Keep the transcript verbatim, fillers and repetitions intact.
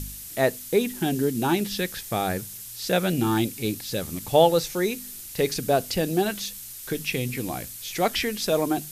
at eight hundred, nine six five, seven nine eight seven. The call is free, takes about ten minutes, could change your life. Structured Settlement